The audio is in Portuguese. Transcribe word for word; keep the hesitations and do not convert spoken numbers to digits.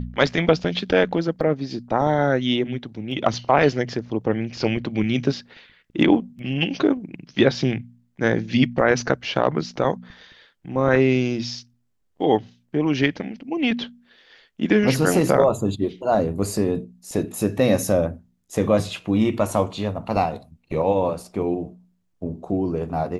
Mas tem bastante até coisa pra visitar e é muito bonito. As praias, né, que você falou pra mim que são muito bonitas. Eu nunca vi assim, né? Vi praias capixabas e tal, mas, pô, pelo jeito é muito bonito. E deixa eu Mas te vocês perguntar, gostam de praia? Você, você, você tem essa. Você gosta de tipo, ir passar o dia na praia? Quiosque ou um cooler na areia?